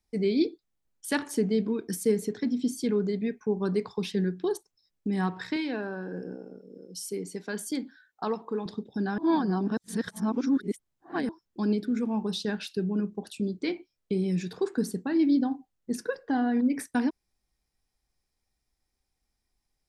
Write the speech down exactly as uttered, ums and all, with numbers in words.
C D I. Certes, c'est débou- c'est- c'est très difficile au début pour décrocher le poste, mais après, euh, c'est c'est facile. Alors que l'entrepreneuriat, on aimerait certes ça rejoue des travail. On est toujours en recherche de bonnes opportunités et je trouve que c'est pas évident. Est-ce que tu as une expérience?